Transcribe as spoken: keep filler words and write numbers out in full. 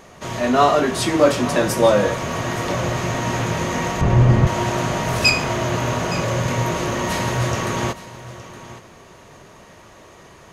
and not under too much intense light.